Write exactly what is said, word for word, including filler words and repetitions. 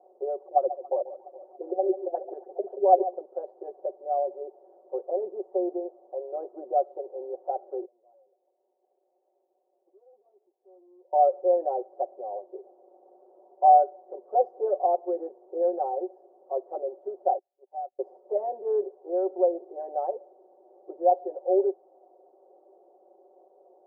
air product support. We manufacture centralized compressed air technology for energy saving and noise reduction in your factory environment. Our air knife technology. Our compressed air operated air knives are come in two types. We have the standard air blade air knife, which is actually an older